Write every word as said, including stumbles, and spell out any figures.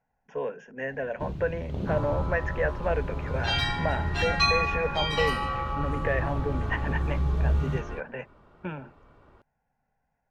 そうですね。だから本当にあの毎月集まる時は、まあ、れ練習半分、飲み会半分みたいなね、感じですよね。うん。